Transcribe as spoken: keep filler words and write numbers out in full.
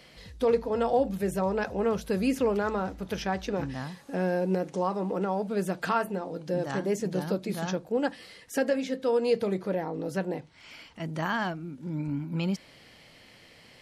Toliko ona obveza, ona, ono što je visilo nama potrošačima uh, nad glavom, ona obveza kazna od da, pedeset do sto tisuća kuna, sada više to nije toliko realno, zar ne? Da, ministar